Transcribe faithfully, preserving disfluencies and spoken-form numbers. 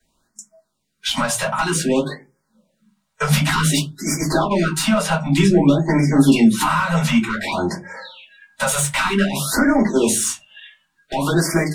schmeißt er alles weg. Irgendwie krass. Ich, ich glaube, Matthäus hat in diesem Moment nämlich irgendwie den wahren Weg erkannt. Dass es keine Erfüllung ist, auch wenn es vielleicht